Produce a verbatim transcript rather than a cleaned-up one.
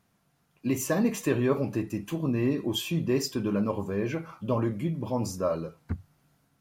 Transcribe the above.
Les scènes extérieures ont été tournées au sud-est de la Norvège, dans le Gudbrandsdal.